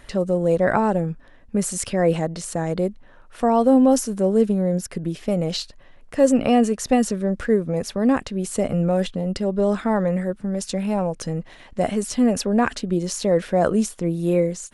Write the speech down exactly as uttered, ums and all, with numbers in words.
till the later autumn, Missus Carey had decided, for although most of the living rooms could be finished, Cousin Anne's expensive improvements were not to be set in motion until Bill Harmon heard from Mister Hamilton that his tenants were not to be disturbed for at least three years.